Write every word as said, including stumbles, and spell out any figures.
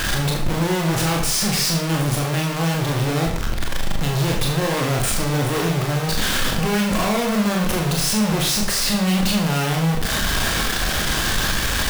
and more without ceasing over the mainland of Europe, and yet more after over England, during all the month of December sixteen eighty-nine,